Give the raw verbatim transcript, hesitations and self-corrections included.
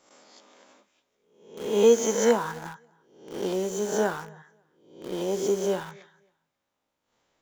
Леди Диана, леди Диана, леди Диана.